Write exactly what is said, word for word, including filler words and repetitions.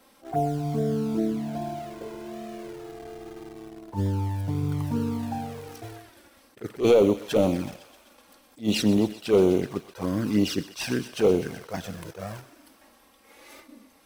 역대하 육 장 이십육 절부터 이십칠 절까지입니다.